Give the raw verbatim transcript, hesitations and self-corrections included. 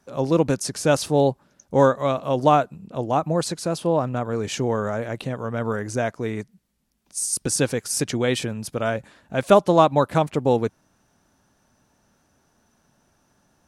a little bit successful, or a, a lot a lot more successful. I'm not really sure. I, I can't remember exactly specific situations, but I, I felt a lot more comfortable with